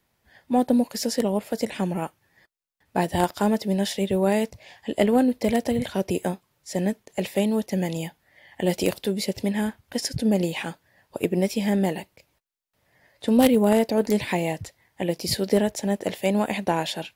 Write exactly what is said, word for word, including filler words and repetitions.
معظم قصص الغرفة الحمراء. بعدها قامت بنشر رواية الألوان الثلاثة للخطيئة سنة ألفين وثمانية التي اقتبست منها قصة مليحة وابنتها ملك، ثم رواية عد للحياة التي صدرت سنة ألفين وإحدى عشر